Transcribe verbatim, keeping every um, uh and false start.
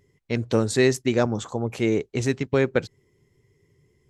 Entonces, digamos, como que ese tipo de personas